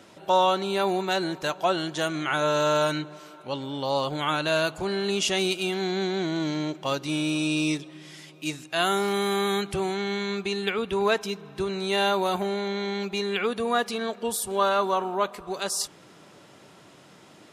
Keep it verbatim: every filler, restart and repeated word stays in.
يوم التقى الجمعان والله على كل شيء قدير إذ أنتم بالعدوة الدنيا وهم بالعدوة القصوى والركب أسفل